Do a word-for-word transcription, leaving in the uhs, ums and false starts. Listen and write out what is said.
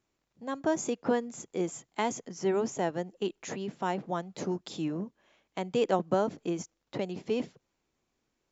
Number sequence is S zero seven eight three five one two Q and date of birth is twenty fifth